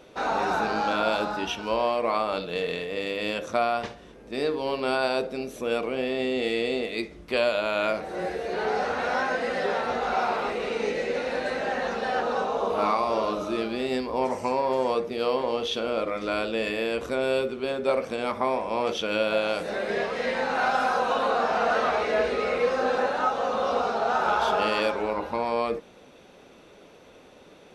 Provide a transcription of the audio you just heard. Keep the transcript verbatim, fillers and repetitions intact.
ما تشمر عليك تبغى تنصرك عازبين أرحوت يوشر لليخد بدرخ حوشة شير أرحوت